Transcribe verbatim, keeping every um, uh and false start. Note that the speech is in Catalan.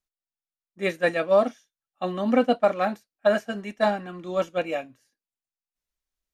Des de llavors, el nombre de parlants ha descendit en ambdues variants.